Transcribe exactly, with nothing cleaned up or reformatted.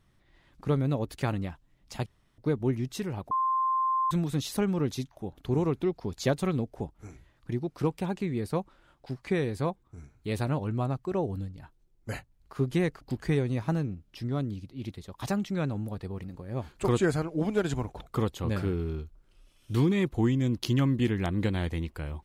그러면 어떻게 하느냐? 자기 입구에 뭘 유치를 하고 무슨 무슨 시설물을 짓고 도로를 뚫고 지하철을 놓고 음. 그리고 그렇게 하기 위해서 국회에서 음. 예산을 얼마나 끌어오느냐. 네. 그게 그 국회의원이 하는 중요한 일이, 일이 되죠. 가장 중요한 업무가 돼버리는 거예요. 쪽지 예산을 오 분 전에 집어넣고. 그렇죠. 네. 그 눈에 보이는 기념비를 남겨놔야 되니까요.